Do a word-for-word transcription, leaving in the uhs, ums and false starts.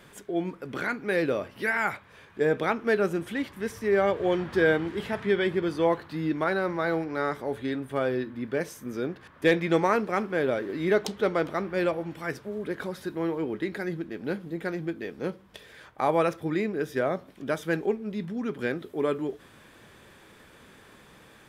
Um Brandmelder. Ja, äh, Brandmelder sind Pflicht, wisst ihr ja. Und ähm, ich habe hier welche besorgt, die meiner Meinung nach auf jeden Fall die besten sind. Denn die normalen Brandmelder, jeder guckt dann beim Brandmelder auf den Preis. Oh, der kostet neun Euro. Den kann ich mitnehmen, ne? Den kann ich mitnehmen, ne? Aber das Problem ist ja, dass wenn unten die Bude brennt oder du